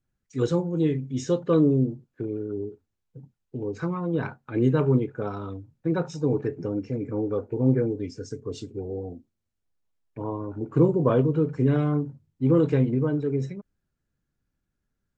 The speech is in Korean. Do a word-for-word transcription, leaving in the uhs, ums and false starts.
여성분이 있었던 그, 뭐 상황이 아, 니다 보니까 생각지도 못했던 그런 경우가 그런 경우도 있었을 것이고, 어, 뭐 그런 거 말고도 그냥, 이거는 그냥 일반적인